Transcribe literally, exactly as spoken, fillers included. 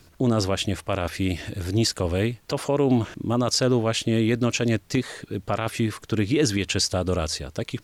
u nas właśnie w parafii w Niskowej. To forum ma na celu właśnie jednoczenie tych parafii, w których jest wieczysta adoracja. Takich